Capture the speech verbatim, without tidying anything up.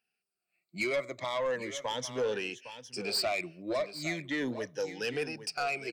You have the power and responsibility to decide what you do with the limited time that